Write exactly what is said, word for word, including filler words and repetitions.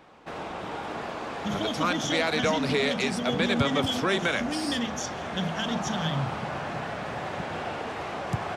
And the time to be added on here is a minimum of three minutes. Three minutes of added time.